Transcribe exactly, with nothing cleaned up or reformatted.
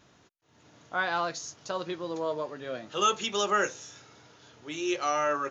All right, Alex, tell the people of the world what we're doing. Hello, people of Earth. We are